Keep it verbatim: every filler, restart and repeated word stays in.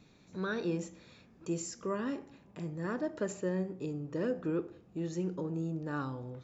mine is describe another person in the group using only nouns